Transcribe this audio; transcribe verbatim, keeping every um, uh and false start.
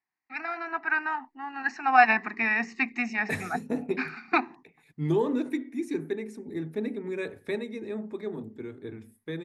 No, no, no, pero no, no, no, eso no vale porque es ficticio ese animal. No, no es ficticio. El Fennec es, un- el Fennec es muy raro. Fennekin es un Pokémon, pero el Fennec